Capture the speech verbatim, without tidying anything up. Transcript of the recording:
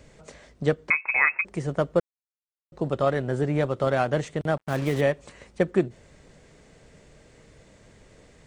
जब की सतह पर को बतौर नजरिया बतौर आदर्श के न अपना लिया जाए, जबकि